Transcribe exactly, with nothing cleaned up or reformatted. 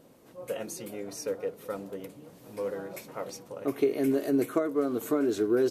the M C U circuit from the motor's power supply. Okay, and the and the cardboard on the front is a res.